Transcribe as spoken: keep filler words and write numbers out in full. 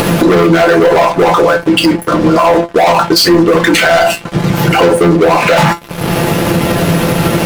It really matter what walk, walk of life we keep from. We all walk the same broken path and hopefully walk back.